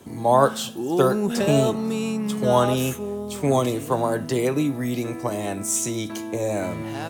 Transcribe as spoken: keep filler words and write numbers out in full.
March thirteenth, twenty twenty, from our daily reading plan, Seek Him.